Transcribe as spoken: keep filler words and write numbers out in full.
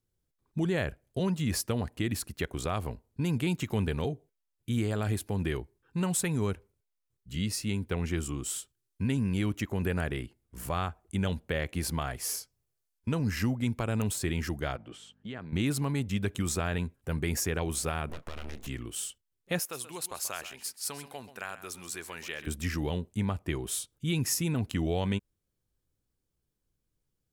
Mulher, onde estão aqueles que te acusavam? Ninguém te condenou? E ela respondeu: Não, Senhor. Disse então Jesus: Nem eu te condenarei. Vá e não peques mais. Não julguem para não serem julgados, e a mesma medida que usarem também será usada para medi-los. Estas duas passagens são encontradas nos evangelhos de João e Mateus e ensinam que o homem